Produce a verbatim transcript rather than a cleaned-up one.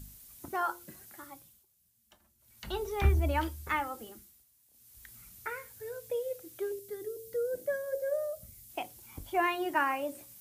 So, God. In today's video, I will be. I will be. Do, do, do, do, do, do. Okay, showing you guys